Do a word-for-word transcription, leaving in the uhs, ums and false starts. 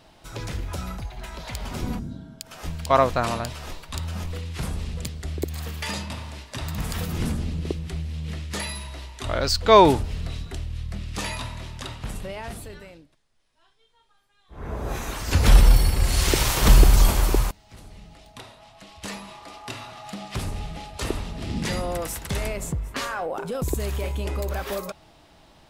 कराउँछ मलाई Let's go. Dos, tres, agua. Yo sé que hay quien cobra por